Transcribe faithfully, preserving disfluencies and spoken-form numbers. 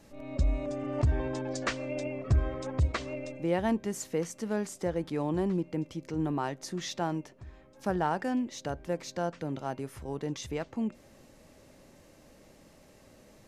Während des Festivals der Regionen mit dem Titel Normalzustand verlagern Stadtwerkstatt und Radio Froh den Schwerpunkt